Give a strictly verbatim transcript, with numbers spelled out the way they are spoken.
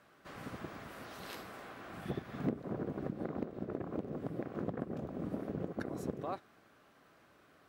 Красота.